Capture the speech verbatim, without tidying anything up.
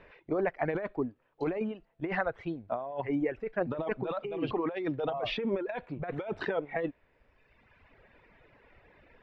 يقول لك انا باكل قليل ليه انا تخين؟ اه هي الفكره انت بتاكل ايه؟ ده انا مش قليل، ده انا آه. بشم الاكل بدخن. حلو.